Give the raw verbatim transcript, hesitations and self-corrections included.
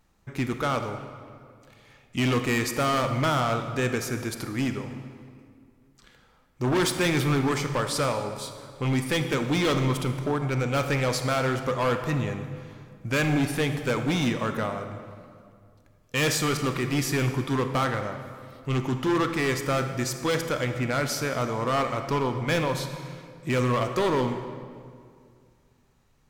equivocado, y lo que está mal debe ser destruido. The worst thing is when we worship ourselves, when we think that we are the most important and that nothing else matters but our opinion, then we think that we are God. Eso es lo que dice un cultura pagana, una cultura que está dispuesta a inclinarse a adorar a todo menos y adorar a todo